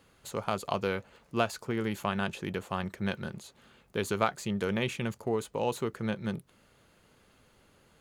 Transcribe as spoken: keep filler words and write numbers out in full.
also has other less clearly financially defined commitments. There's a vaccine donation, of course, but also a commitment